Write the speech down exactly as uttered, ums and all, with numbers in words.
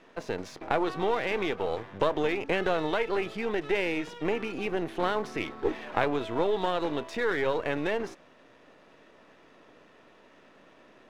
Essence, I was more amiable, bubbly, and on lightly humid days, maybe even flouncy. I was role model material, and then